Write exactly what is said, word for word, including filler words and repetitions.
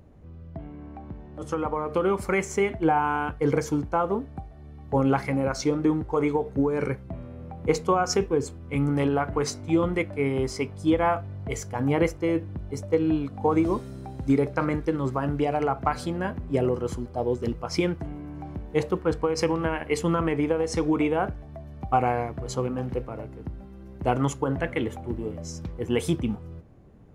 Nuestro laboratorio ofrece la, el resultado con la generación de un código cu erre. Esto hace pues en la cuestión de que se quiera escanear este, este el código, directamente nos va a enviar a la página y a los resultados del paciente. Esto pues puede ser una, es una medida de seguridad para, pues obviamente para que, darnos cuenta que el estudio es, es legítimo.